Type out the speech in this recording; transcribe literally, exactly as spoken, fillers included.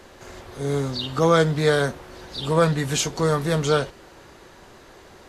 gołębie, gołębi wyszukują. Wiem, że